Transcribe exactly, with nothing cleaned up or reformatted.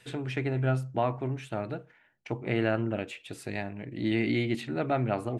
Şimdi bu şekilde biraz bağ kurmuşlardı. Çok eğlendiler açıkçası yani. İyi, iyi geçirdiler. Ben biraz daha